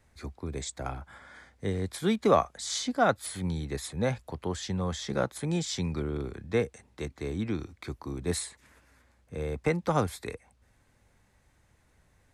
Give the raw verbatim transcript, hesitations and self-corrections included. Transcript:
曲でした。えー、続いてはしがつにですね、今年のしがつにシングルで出ている曲です。えー、ペントハウスで